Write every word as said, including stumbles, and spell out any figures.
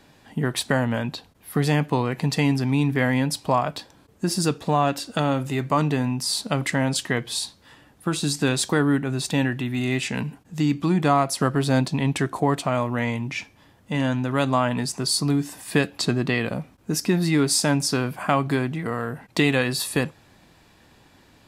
your experiment. For example, it contains a mean variance plot. This is a plot of the abundance of transcripts versus the square root of the standard deviation. The blue dots represent an interquartile range, and the red line is the sleuth fit to the data. This gives you a sense of how good your data is fit.